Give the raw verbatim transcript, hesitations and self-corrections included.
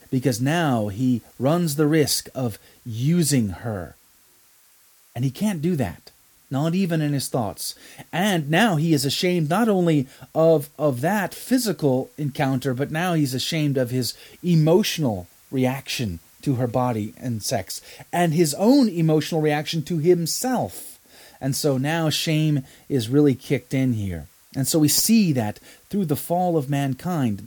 because now he runs the risk of using her. And he can't do that, not even in his thoughts. And now he is ashamed not only of, of that physical encounter, but now he's ashamed of his emotional reaction to her body and sex, and his own emotional reaction to himself. And so now shame is really kicked in here. And so we see that through the fall of mankind,